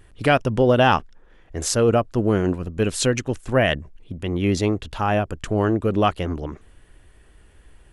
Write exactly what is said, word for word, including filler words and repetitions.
He got the bullet out and sewed up the wound with a bit of surgical thread he'd been using to tie up a torn good luck emblem.